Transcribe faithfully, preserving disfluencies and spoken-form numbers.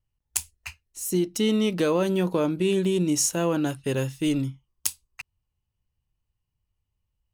Sitini gawanywa kwa mbili ni sawa na thelathini.